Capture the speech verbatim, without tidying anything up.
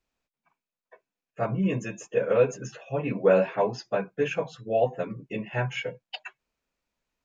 Familiensitz der Earls ist Holywell House bei Bishop's Waltham in Hampshire.